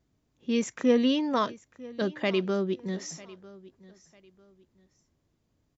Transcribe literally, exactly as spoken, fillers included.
He is clearly not a credible witness.